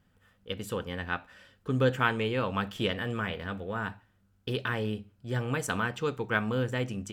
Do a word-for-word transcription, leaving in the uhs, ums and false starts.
เอพิโซดนี้นะครับคุณเบอร์ทรานด์เมเยอร์ออกมาเขียนอันใหม่นะครับบอกว่า เอ ไอ ยังไม่สามารถช่วยโปรแกรมเมอร์ได้จริง